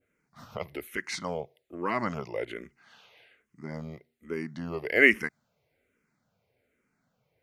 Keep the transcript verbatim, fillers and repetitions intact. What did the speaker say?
of the fictional Robin Hood legend than they do of anything